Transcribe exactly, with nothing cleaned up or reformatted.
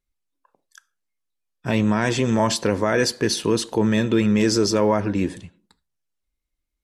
A imagem mostra várias pessoas comendo em mesas ao ar livre.